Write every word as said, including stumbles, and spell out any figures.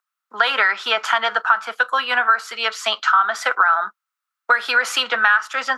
Later, he attended the Pontifical University of Saint Thomas at Rome, where he received a master's in